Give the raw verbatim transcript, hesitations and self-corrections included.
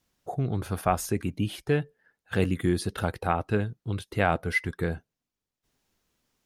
und verfasste Gedichte, religiöse Traktate und Theaterstücke.